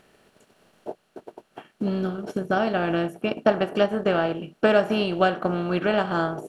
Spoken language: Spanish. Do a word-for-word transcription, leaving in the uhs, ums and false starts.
No se sabe, la verdad es que tal vez clases de baile, pero así igual, como muy relajadas.